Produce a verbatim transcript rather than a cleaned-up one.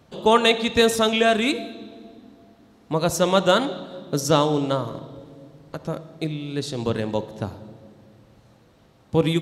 कोणे कितें सांगल्यारी म्हाका समाधान जावं ना. आतां इल्लेशें बरें बघता. पर